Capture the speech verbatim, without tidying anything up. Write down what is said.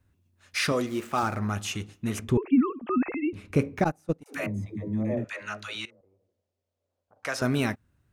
Sciogli i farmaci nel tuo ridotto neri. Che cazzo ti pensi che il mio rap è nato ieri? A casa mia